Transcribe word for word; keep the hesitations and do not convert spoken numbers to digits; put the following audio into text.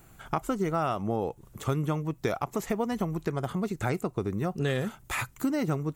앞서 제가 뭐 전 정부 때, 앞서 세 번의 정부 때마다 한 번씩 다 있었거든요. 네. 박근혜 정부